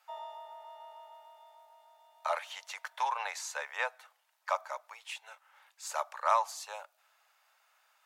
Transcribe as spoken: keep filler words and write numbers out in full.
Архитектурный совет, как обычно, собрался